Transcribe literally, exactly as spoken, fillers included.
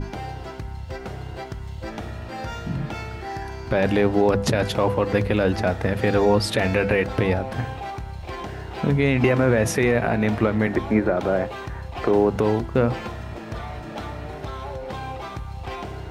पहले वो अच्छा अच्छा ऑफर देके ललचाते हैं, फिर वो स्टैंडर्ड रेट पे ही आते हैं। क्योंकि इंडिया में वैसे ही अनएम्प्लॉयमेंट इतनी ज़्यादा है, तो वो तो